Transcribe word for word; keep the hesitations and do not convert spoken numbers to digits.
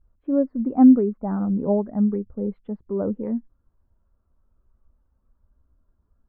She lives with the Embrys down on the old Embry place just below here."